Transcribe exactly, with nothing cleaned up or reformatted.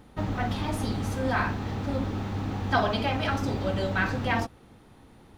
มันแค่สีเสื้อคือแต่วันนี้แกไม่เอาสูตรตัวเดิมมาคือแก